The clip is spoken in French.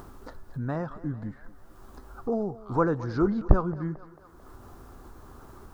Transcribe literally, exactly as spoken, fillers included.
Mère Ubu. Oh, voilà du joli, père Ubu.